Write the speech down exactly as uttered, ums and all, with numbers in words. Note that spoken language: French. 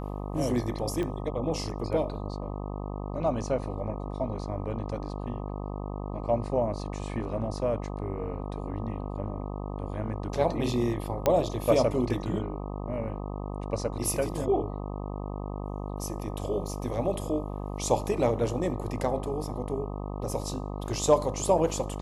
Ou je vais les dépenser, mais les gars, vraiment, je peux pas. Ça. Non, non, mais ça, il faut vraiment le comprendre, c'est un bon état d'esprit. Encore une fois, hein, si tu suis vraiment ça, tu peux euh, te ruiner, vraiment, de rien mettre de côté. Clairement, mais j'ai, enfin voilà, je l'ai fait un peu au début. De... Ouais, ouais. Tu passes à côté. Et c'était de trop. Hein. C'était trop, c'était vraiment trop. Je sortais, la, la journée, elle me coûtait quarante euros, cinquante euros, la sortie. Parce que je sors, quand tu sors, en vrai, tu sors tout